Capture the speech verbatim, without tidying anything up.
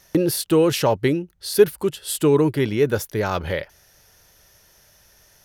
In store shopping صرف کچھ اسٹوروں کے لیے دستیاب ہے۔